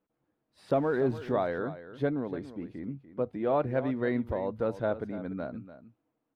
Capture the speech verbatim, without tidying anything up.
Summer is drier, generally speaking, but the odd heavy rainfall does happen even then.